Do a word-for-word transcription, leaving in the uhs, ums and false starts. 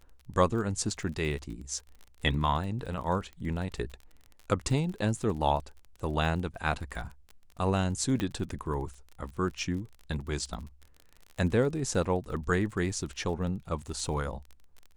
brother and sister deities, in mind and art united, obtained as their lot the land of Attica, a land suited to the growth of virtue and wisdom. And there they settled a brave race of children of the soil,